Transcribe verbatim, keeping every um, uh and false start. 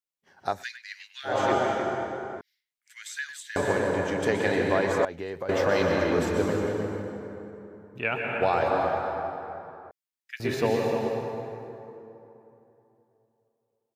I think maybe last year, from a sales standpoint, did you take any advice that I gave? I trained you to listen to me. Yeah. Why? Because you sold.